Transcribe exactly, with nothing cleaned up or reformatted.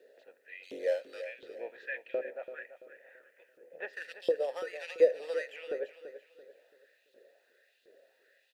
of the yeah. news that will be circulated that way. This is, this is how you get light from it.